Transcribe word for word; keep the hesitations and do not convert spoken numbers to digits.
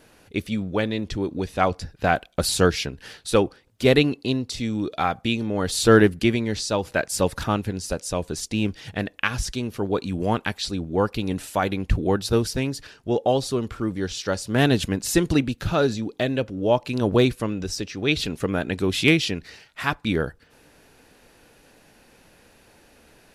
if you went into it without that assertion. So getting into uh, being more assertive, giving yourself that self-confidence, that self-esteem, and asking for what you want, actually working and fighting towards those things will also improve your stress management, simply because you end up walking away from the situation, from that negotiation, happier.